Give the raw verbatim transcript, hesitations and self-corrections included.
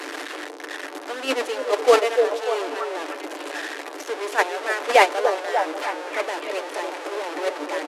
ต้องรีบจริงๆรบกวนด้วยนะคะที่มันแบบสุดวิสัยมากๆผู้ใหญ่ก็ลงนะก็แบบเกรงใจผู้ใหญ่ด้วยเหมือนกัน